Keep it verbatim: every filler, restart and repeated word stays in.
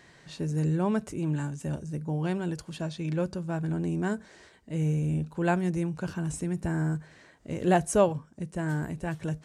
שזה לא מתאים לה, זה, זה גורם לה לתחושה שהיא לא טובה ולא נעימה, כולם יודעים ככה לשים את ה... לעצור את, ה, את ההקלטה.